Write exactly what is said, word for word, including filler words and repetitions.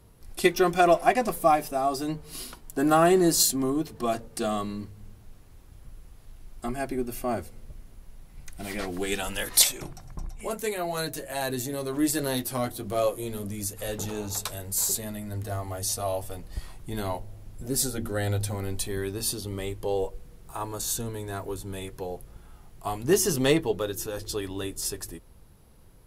Kick drum pedal, I got the five thousand. The nine is smooth, but um, I'm happy with the five. And I got a weight on there too. One thing I wanted to add is, you know, the reason I talked about, you know, these edges and sanding them down myself, and, you know, this is a granitone interior. This is maple. I'm assuming that was maple. Um, this is maple, but it's actually late sixties.